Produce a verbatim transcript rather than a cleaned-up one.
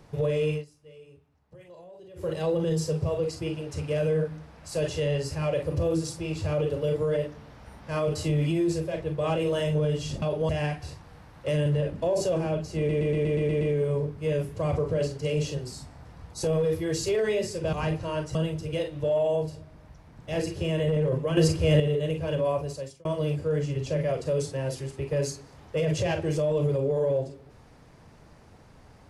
ways. They bring all the different elements of public speaking together, such as how to compose a speech, how to deliver it, how to use effective body language, how to act, and also how to give proper presentations. So if you're serious about eye contact, wanting to get involved as a candidate or run as a candidate in any kind of office, I strongly encourage you to check out Toastmasters because they have chapters all over the world.